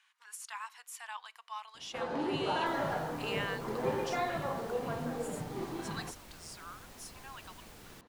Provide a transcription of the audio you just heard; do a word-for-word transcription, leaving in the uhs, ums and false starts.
The staff had set out like a bottle of champagne and some like some desserts, you know, like a little